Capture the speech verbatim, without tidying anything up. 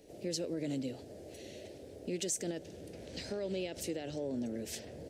Here's what we're gonna do. You're just gonna hurl me up through that hole in the roof.